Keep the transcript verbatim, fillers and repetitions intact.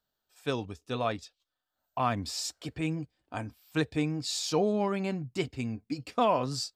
filled with delight. I'm skipping and flipping, soaring and dipping because